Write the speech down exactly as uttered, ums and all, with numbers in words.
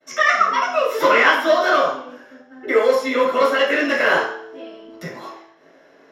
力離れていく。そりゃそうだろ。両親を殺されてるんだから。でも